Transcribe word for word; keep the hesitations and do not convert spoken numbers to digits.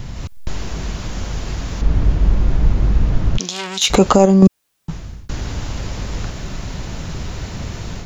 девочка карнина